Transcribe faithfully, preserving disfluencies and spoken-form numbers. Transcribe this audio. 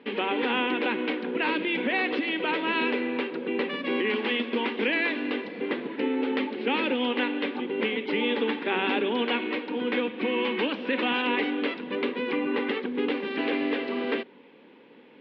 Balada, pra viver de balada, eu encontrei chorona, me pedindo carona. Onde eu for você vai.